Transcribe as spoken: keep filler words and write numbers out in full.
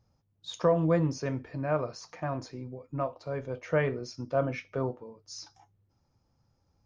Strong winds in Pinellas County knocked over trailers and damaged billboards.